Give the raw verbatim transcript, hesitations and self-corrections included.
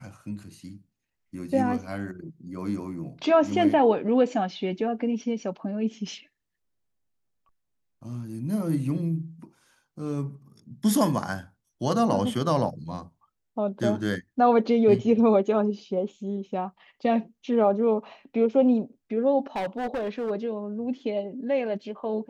还很可惜，有机会对啊，还是游游泳，只要因为现在我如果想学，就要跟那些小朋友一起学。啊，那泳呃不算晚，活到老学到老嘛，好的，对不对？那我真有机会嗯，我就要去学习一下，这样至少就比如说你，比如说我跑步或者是我这种撸铁累了之后，